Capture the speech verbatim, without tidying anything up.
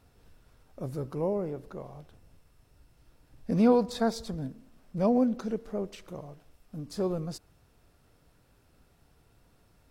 of the glory of God. In the Old Testament, no one could approach God until the Messiah.